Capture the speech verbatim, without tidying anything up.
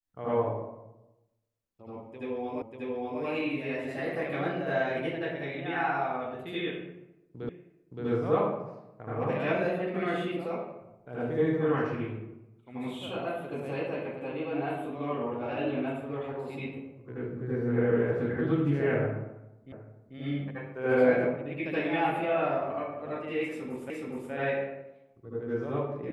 اه. طب ده والله ده والله يعني ساعتها كمان ده جدك تجميع بتطير. بالظبط. هو ده الكلام ده ألفين واتنين وعشرين صح؟ ألفين واتنين وعشرين. خمستاشر ألف كان ساعتها، كانت تقريبا ألف دولار ولا أقل من ألف دولار، حاجة بسيطة. في الحدود دي فعلا. امم كانت كانت بتجيب تجميع فيها ار تي اكس بورسعيد. بالظبط.